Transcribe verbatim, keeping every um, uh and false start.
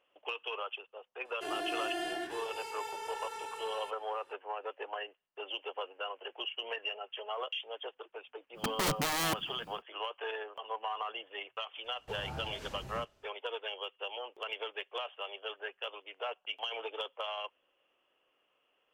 bucurător acest aspect, dar în același timp ne preocupă faptul că avem o rată de formalitate mai scăzută față de anul trecut, sub media națională, și în această perspectivă măsurile vor fi luate în urma analizei rafinate a examenului de bacalaureat pe unitate de învățământ, la nivel de clasă, la nivel de cadru didactic, mai mult decât a